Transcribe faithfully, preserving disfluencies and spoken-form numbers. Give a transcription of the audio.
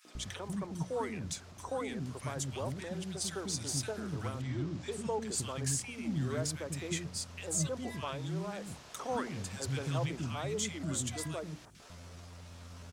Come from Corient. Corient provides wealth management services centered around you. They focus on exceeding your expectations and simplifying your life. Corient has been helping high achievers just like